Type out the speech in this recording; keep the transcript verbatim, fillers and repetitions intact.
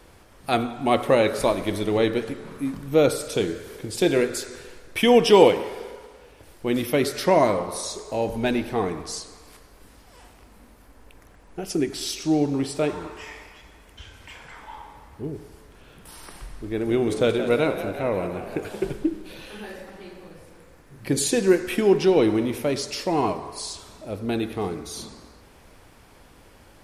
And my prayer slightly gives it away, but verse two, consider it pure joy when you face trials of many kinds. That's an extraordinary statement. Ooh. We're gonna, we almost heard it read out from Caroline. Consider it pure joy when you face trials of many kinds.